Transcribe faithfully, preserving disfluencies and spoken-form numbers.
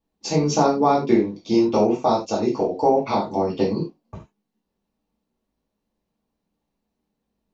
青山灣段見到發仔哥哥拍外景